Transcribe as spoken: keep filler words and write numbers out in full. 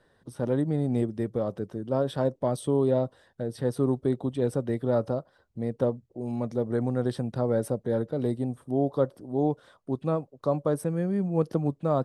Salary भी नहीं दे दे पाते थे। ला शायद पाँच सौ या छः सौ रुपये कुछ ऐसा देख रहा था मैं तब। वो मतलब रेमुनरेशन था वैसा प्लेयर का, लेकिन वो कट वो उतना कम पैसे में भी मतलब उतना